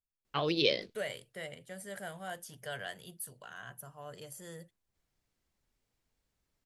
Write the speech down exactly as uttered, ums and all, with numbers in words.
导演。对对，就是可能会有几个人一组啊，之后也是